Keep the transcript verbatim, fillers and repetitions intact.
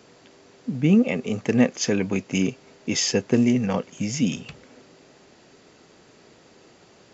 being an Internet celebrity is certainly not easy